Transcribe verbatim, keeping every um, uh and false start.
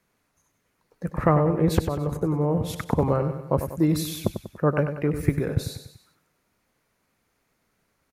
The crown is one of the most common of these protective figures.